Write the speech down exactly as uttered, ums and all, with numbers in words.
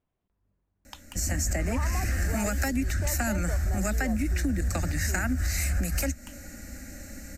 S'installer, on ne voit pas du tout de femmes, on ne voit pas du tout de corps de femmes, mais quel